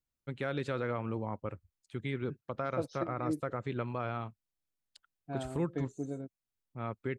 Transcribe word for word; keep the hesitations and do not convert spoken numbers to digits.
तो क्या ले चला जाएगा हम लोग वहां पर, क्योंकि र- पता है रास्ता सबसे रास्ता काफी लंबा है। हाँ, कुछ हाँ फ्रूट, पेट पूजा तो। हाँ पेट